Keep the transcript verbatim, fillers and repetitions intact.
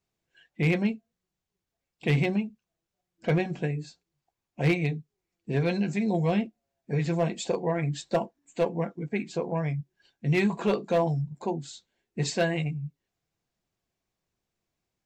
Can you hear me? Can you hear me? Come in, please. I hear you. Is everything all right? Everything's all right. Stop worrying. Stop. Stop. Repeat. Stop worrying. A new clock gone. Of course. They're saying.